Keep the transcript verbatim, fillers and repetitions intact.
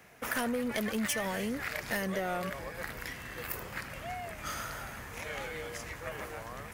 coming and enjoying, and um,